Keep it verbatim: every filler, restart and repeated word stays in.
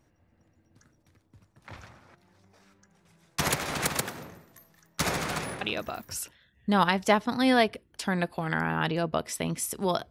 Audiobooks. No, I've definitely like turned a corner on audiobooks thanks. Well,